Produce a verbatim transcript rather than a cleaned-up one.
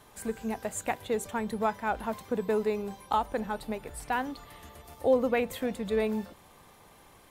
Looking at their sketches, trying to work out how to put a building up and how to make it stand, all the way through to doing